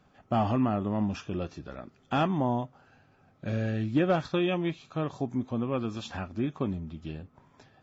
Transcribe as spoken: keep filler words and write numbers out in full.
به هر حال مردم هم مشکلاتی دارن. اما یه وقتایی هم یکی کار خوب میکنه باید ازش تقدیر کنیم دیگه.